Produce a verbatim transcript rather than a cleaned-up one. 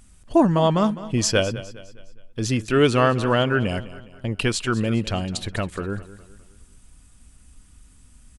"Poor Mama," he said, as he threw his arms around her neck and kissed her many times to comfort her.